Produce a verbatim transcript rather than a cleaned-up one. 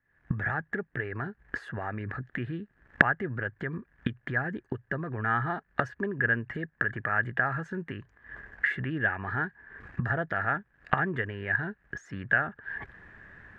भ्रातृप्रेम, स्वामिभक्तिः, पातिव्रत्यम् इत्यादि उत्तमगुणाः अस्मिन् ग्रन्थे प्रतिपादिताः सन्ति। श्रीरामः, भरतः, आञ्जनेयः, सीता